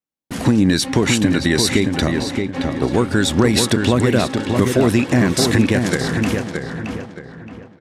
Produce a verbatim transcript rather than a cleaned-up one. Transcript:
Queen is pushed into the escape tunnel. The workers race to plug it up before the ants can get there.